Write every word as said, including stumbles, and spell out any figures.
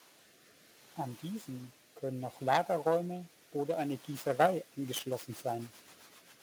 An diesen können auch Lagerräume oder eine Gießerei angeschlossen sein.